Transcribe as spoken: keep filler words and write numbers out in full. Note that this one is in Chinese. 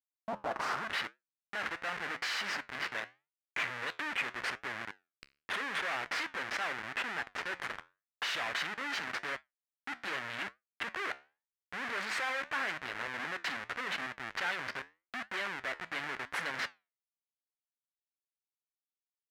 包括磁铁，那和刚才的气是比起来，绝对绝对是对应的。所以说啊，基本上我们去买车子，小型微型车一点零就够了。如果是稍微大一点的，我们的紧凑型比家用车一点五到一点六的智能